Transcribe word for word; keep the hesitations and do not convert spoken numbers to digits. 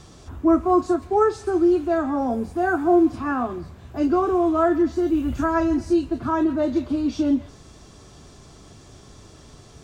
where folks are forced to leave their homes, their hometowns, and go to a larger city to try and seek the kind of education